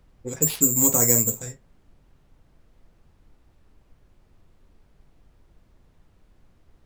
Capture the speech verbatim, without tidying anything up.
بحس بمتعة جامدة الحقيقة.